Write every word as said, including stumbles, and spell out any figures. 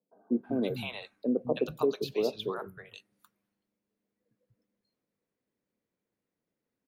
repainted, repainted and the public, and the public spaces, spaces were upgraded.